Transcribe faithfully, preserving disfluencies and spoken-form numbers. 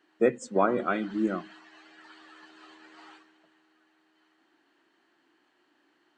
That's why I'm here.